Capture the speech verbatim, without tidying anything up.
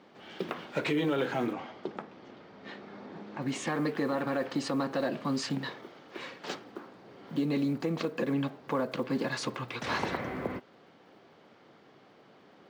¿A qué vino Alejandro? Avisarme que Bárbara quiso matar a Alfonsina. Y en el intento terminó por atropellar a su propio padre.